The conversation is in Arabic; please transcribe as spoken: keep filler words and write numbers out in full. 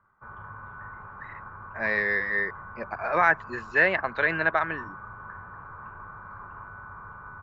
آه، ابعت ازاي؟ عن طريق ان انا بعمل